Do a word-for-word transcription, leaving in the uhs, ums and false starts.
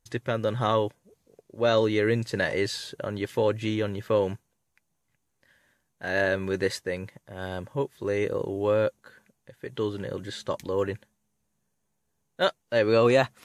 depend on how well your internet is on your four G on your phone. Um, with this thing, um, hopefully it'll work. If it doesn't, it'll just stop loading. Oh, there we go. Yeah,